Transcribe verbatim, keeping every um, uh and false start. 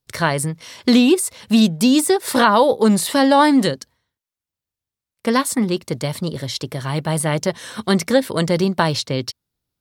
kreisen. »Lies, wie diese Frau uns verleumdet!« Gelassen legte Daphne ihre Stickerei beiseite und griff unter den Beistelltisch.